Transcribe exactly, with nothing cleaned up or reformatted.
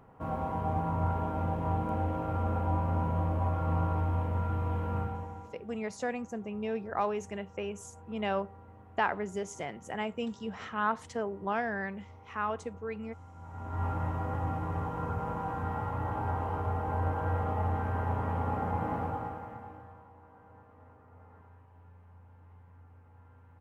When you're starting something new, you're always going to face, you know, that resistance. And I think you have to learn how to bring your